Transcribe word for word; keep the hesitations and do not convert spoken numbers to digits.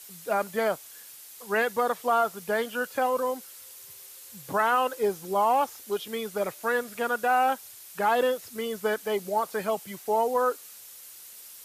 Um, yeah, red butterfly is the danger totem. Brown is loss, which means that a friend's gonna die. Guidance means that they want to help you forward.